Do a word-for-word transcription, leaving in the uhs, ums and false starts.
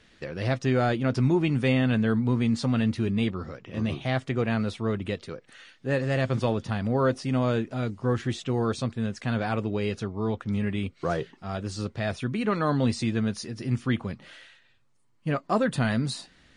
there. They have to, uh, you know, it's a moving van and they're moving someone into a neighborhood and mm-hmm. they have to go down this road to get to it. That that happens all the time. Or it's, you know, a, a grocery store or something that's kind of out of the way. It's a rural community. Right. Uh, this is a pass through, but you don't normally see them. It's, it's infrequent. You know, other times